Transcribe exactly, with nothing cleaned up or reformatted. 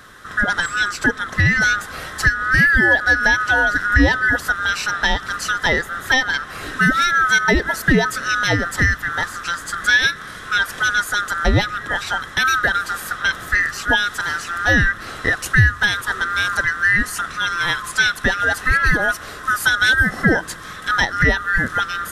For the instant appearance to you, the vendors get your submission back in two thousand seven. You did not respond to email and telephone messages today. It's promising to lay any pressure on anybody to submit false rights, and as you know, extreme rights have been named and released in the United States by U S videos who say they will vote in that the